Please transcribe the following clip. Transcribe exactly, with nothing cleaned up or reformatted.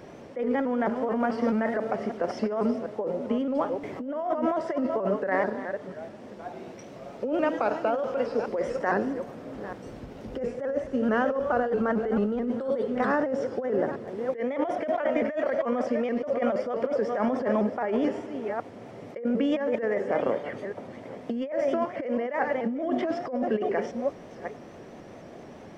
tengan una formación, una capacitación continua. No vamos a encontrar un apartado presupuestal que esté destinado para el mantenimiento de cada escuela. Tenemos que partir del reconocimiento que nosotros estamos en un país en vías de desarrollo. Y eso genera muchas complicaciones.